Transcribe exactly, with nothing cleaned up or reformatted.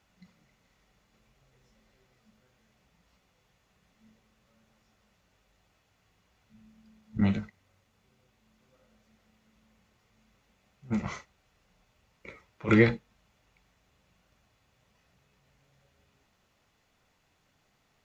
Mira, no. ¿Por qué?